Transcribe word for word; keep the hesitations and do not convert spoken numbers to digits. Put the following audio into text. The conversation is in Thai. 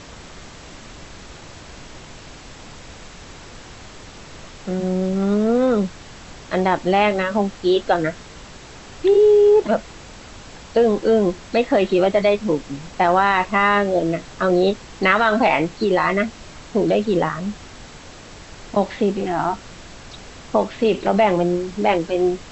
อืมอันดับแรกนะคงกรี๊ดก่อนนะกรี๊ดแบบอึ้งอึ้งไม่เคยคิดว่าจะได้ถูกนะแต่ว่าถ้าเงินนะเอางี้น้าวางแผนกี่ล้านนะถูกได้กี่ล้านหกสิบเหรอหกสิบเราแบ่งเป็นแบ่งเป็น